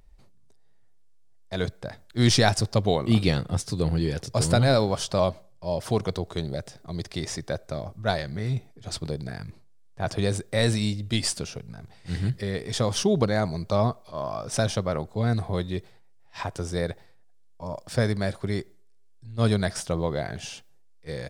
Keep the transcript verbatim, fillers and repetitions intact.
előtte. Ő is játszott a Ballban. Igen, azt tudom, hogy ő játszott. Aztán volna. Elolvasta a forgatókönyvet, amit készített a Brian May, és azt mondta, hogy nem. Tehát, hogy ez, ez így biztos, hogy nem. Uh-huh. És a showban elmondta a Sacha Baron Cohen, hogy hát azért a Freddie Mercury nagyon extravagáns